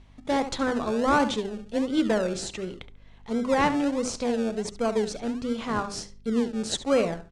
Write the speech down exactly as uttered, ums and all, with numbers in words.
that time a lodging in Ebury Street, and Grabner was staying at his brother's empty house in Eaton Square,